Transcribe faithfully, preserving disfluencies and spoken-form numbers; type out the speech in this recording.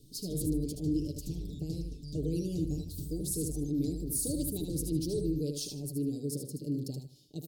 Charles emerged on the attack by Iranian-backed forces on American service members in Jordan, which, as we know, resulted in the death of